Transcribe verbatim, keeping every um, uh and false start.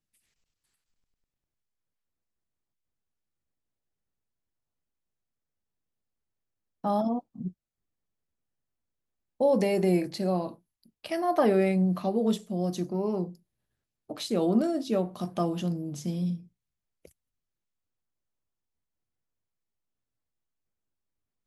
아, 어, 네네. 제가 캐나다 여행 가보고 싶어가지고, 혹시 어느 지역 갔다 오셨는지.